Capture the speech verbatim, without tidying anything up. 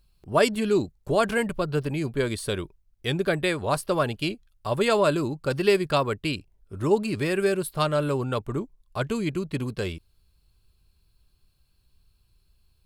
వైద్యులు క్వాడ్రంట్ పద్ధతిని ఉపయోగిస్తారు, ఎందుకంటే వాస్తవానికి అవయవాలు కదిలేవి కాబట్టి రోగి వేర్వేరు స్థానాల్లో ఉన్నప్పుడు అటూ ఇటూ తిరుగుతాయి.